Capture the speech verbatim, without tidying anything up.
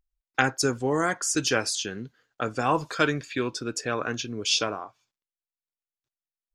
At Dvorak's suggestion, a valve cutting fuel to the tail engine was shut off.